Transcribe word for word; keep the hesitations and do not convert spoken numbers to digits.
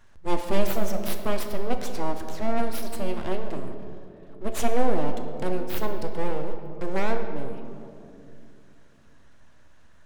Their faces expressed a mixture of curiosity and anger, which annoyed, and in some degree, alarmed me.